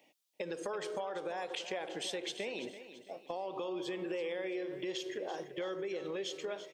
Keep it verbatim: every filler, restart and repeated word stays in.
In the first part of Acts chapter sixteen, Paul goes into the area of Derbe and Lystra,